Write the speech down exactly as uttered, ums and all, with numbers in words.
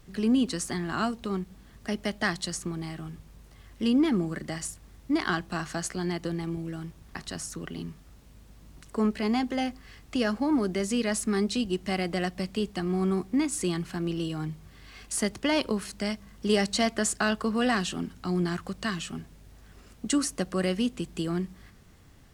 Kliniĝas en la aŭton kaj petaĉas moneron. Li ne murdas, ne alpafas la nedonemulon, aĉas sur lin. Kompreneble, tia homo deziras manĝigi pere de la petita mono ne sian familion, sed plej ofte li aĉetas alkoholaĵon aŭ narkotaĵon. Ĝuste por eviti tion,